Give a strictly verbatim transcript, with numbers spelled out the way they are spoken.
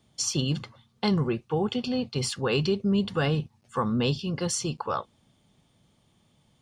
received and reportedly dissuaded Midway from making a sequel.